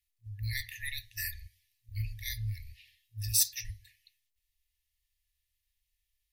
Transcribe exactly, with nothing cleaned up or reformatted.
I greeted them one by one, this crook.